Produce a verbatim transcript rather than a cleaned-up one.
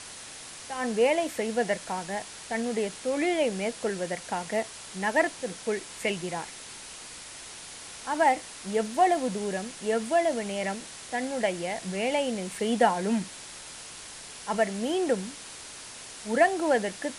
தான் வேலை செய்வதற்காக, தன்னுடைய தொழிலை மேற்கொள்வதற்காக நகரத்திற்குள் செல்கிறார். அவர் எவ்வளவு தூரம் எவ்வளவு நேரம் தன்னுடைய வேலையினை செய்தாலும் அவர் மீண்டும் உறங்குவதற்கு